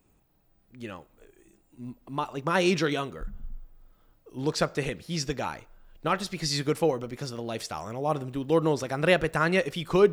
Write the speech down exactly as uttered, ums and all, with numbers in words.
you know, my, like my age or younger, looks up to him. He's the guy. Not just because he's a good forward, but because of the lifestyle. And a lot of them do. Lord knows, like Andrea Petagna, if he could,